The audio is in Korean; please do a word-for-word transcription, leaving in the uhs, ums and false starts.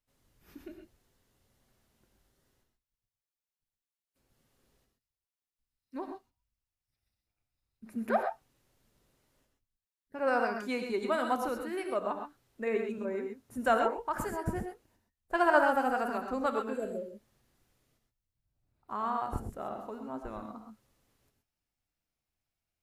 어? 진짜? 잠깐, 잠깐, 잠깐. 기회, 기회. 이번에 못 맞추면 틀린 거다. 내가 이긴 거임. 진짜로? 확신, 확신? 잠깐, 잠깐, 잠깐, 잠깐, 잠깐. 정답 몇 글자인데? 아, 진짜. 거짓말하지 마.